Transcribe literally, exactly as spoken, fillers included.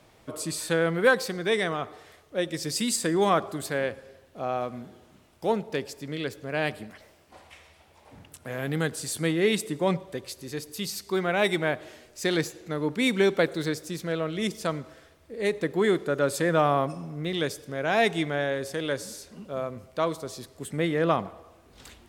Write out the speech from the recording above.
Siis me peaksime tegema väikese sissejuhatuse konteksti, millest me räägime. Nimelt siis meie Eesti konteksti, sest siis, kui me räägime sellest nagu piibliõpetusest, siis meil on lihtsam ette kujutada seda, millest me räägime selles taustas, siis, kus meie elame.